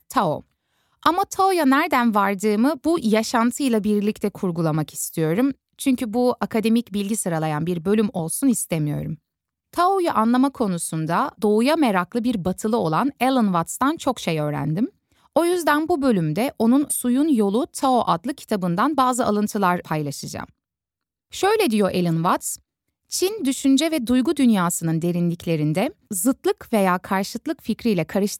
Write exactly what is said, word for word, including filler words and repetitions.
Tao. Ama Tao'ya nereden vardığımı bu yaşantıyla birlikte kurgulamak istiyorum. Çünkü bu akademik bilgi sıralayan bir bölüm olsun istemiyorum. Tao'yu anlama konusunda doğuya meraklı bir batılı olan Alan Watts'tan çok şey öğrendim. O yüzden bu bölümde onun Suyun Yolu Tao adlı kitabından bazı alıntılar paylaşacağım. Şöyle diyor Alan Watts, Çin düşünce ve duygu dünyasının derinliklerinde zıtlık veya karşıtlık fikriyle karıştırılmış